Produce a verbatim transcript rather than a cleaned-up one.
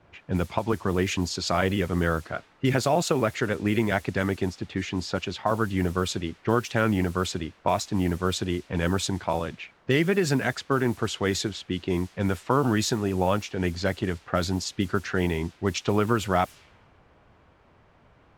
and the Public Relations Society of America. He has also lectured at leading academic institutions such as Harvard University, Georgetown University, Boston University, and Emerson College. David is an expert in persuasive speaking, and the firm recently launched an executive presence speaker training, which delivers rapid